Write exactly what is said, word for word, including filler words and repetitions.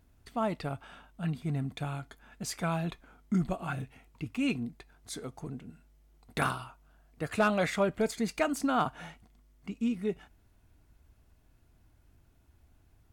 weiter an jenem Tag. Es galt, überall die Gegend zu erkunden. Da, der Klang erscholl plötzlich ganz nah. Die Igel